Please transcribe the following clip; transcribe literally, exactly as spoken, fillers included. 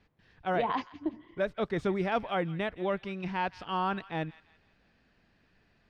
All right. Yeah. Let's, okay, so we have our networking hats on, and